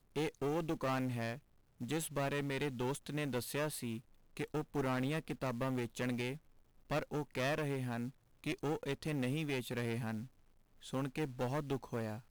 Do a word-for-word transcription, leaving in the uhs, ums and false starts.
ਇਹ ਉਹ ਦੁਕਾਨ ਹੈ ਜਿਸ ਬਾਰੇ ਮੇਰੇ ਦੋਸਤ ਨੇ ਦੱਸਿਆ ਸੀ ਕਿ ਉਹ ਪੁਰਾਣੀਆਂ ਕਿਤਾਬਾਂ ਵੇਚਣਗੇ, ਪਰ ਉਹ ਕਹਿ ਰਹੇ ਹਨ ਕਿ ਉਹ ਇੱਥੇ ਨਹੀਂ ਵੇਚ ਰਹੇ ਹਨ। ਸੁਣ ਕੇ ਬਹੁਤ ਦੁੱਖ ਹੋਇਆ।